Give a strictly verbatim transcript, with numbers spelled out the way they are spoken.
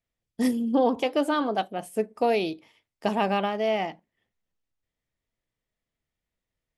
もうお客さんもだからすっごいガラガラで、